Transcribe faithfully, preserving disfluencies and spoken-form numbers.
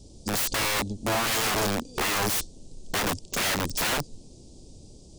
The stud wiring is